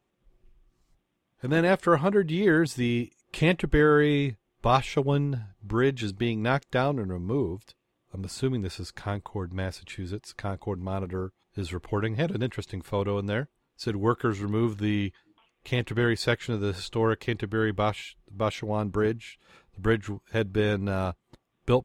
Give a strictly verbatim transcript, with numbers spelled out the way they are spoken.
And then after a hundred years, the Canterbury-Boscawen Bridge is being knocked down and removed. I'm assuming this is Concord, Massachusetts. Concord Monitor is reporting. Had an interesting photo in there. It said workers removed the Canterbury section of the historic Canterbury-Boscawen Bridge. The bridge had been uh, built